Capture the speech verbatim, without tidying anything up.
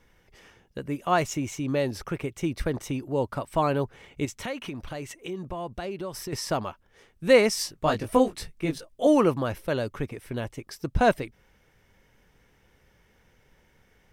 that the I C C Men's Cricket T twenty World Cup final is taking place in Barbados this summer. This, by default, gives all of my fellow cricket fanatics the perfect